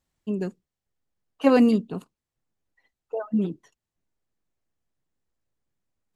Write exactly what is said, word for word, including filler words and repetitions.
Lindo. Qué bonito, qué bonito.